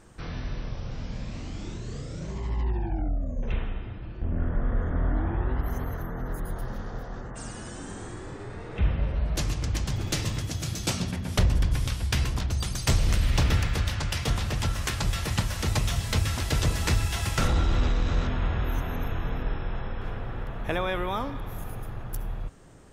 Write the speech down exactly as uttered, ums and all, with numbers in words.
Hello everyone,